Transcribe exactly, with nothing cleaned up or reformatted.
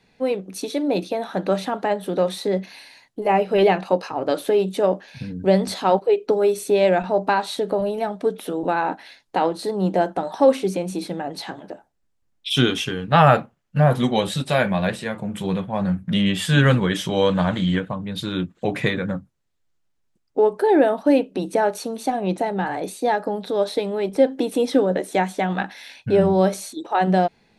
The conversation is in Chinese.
因为其实每天很多上班族都是来回两头跑的，所以就嗯人潮会多一些，然后巴士供应量不足啊，导致你的等候时间其实蛮长的。是是，那那如果是在马来西亚工作的话呢，你是认为说哪里一方面是 OK 的呢？我个人会比较倾向于在马来西亚工作，是因为这毕竟是我的家乡嘛，有嗯我喜欢的。